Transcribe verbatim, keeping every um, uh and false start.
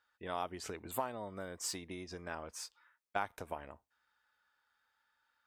you know, obviously it was vinyl and then it's C Ds and now it's back to vinyl.